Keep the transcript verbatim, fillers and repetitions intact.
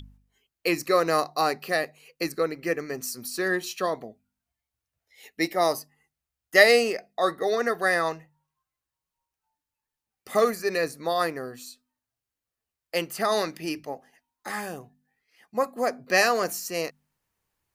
is gonna uh get is gonna get them in some serious trouble, because they are going around posing as minors and telling people, "Oh, look what Bella sent